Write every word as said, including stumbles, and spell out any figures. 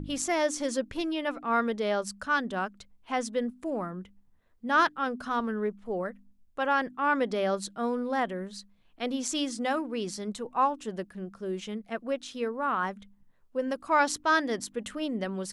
He says his opinion of Armadale's conduct has been formed not on common report, but on Armadale's own letters, and he sees no reason to alter the conclusion at which he arrived when the correspondence between them was